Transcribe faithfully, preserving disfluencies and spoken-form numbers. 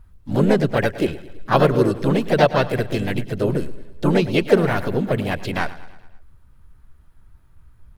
முன்னது படத்தில் அவர் ஒரு துணை கதாபாத்திரத்தில் நடித்ததோடு துணை இயக்குநராகவும் பணியாற்றினார்.